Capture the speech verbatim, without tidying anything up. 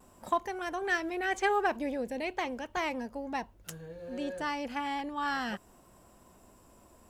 คบกันมาต้องนานไม่น่าเชื่อว่าแบบอยู่ๆจะได้แต่งก็แต่งอะกูแบบดีใจแทนว่า